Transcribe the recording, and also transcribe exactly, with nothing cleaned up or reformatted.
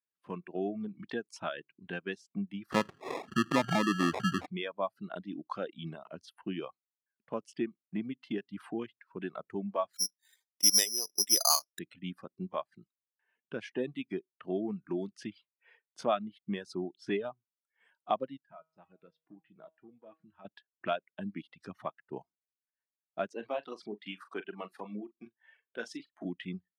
von Drohungen mit der Zeit und der Westen liefert mittlerweile mehr Waffen an die Ukraine als früher. Trotzdem limitiert die Furcht vor den Atomwaffen die Menge und die Art der gelieferten Waffen. Das ständige Drohen lohnt sich zwar nicht mehr so sehr, aber die Tatsache, dass Putin Atomwaffen hat, bleibt ein wichtiger Faktor. Als ein weiteres Motiv könnte man vermuten, dass sich Putin